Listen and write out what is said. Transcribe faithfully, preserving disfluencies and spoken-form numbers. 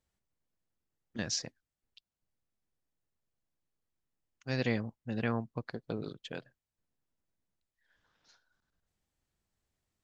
Eh sì, vedremo, vedremo un po' che cosa succede.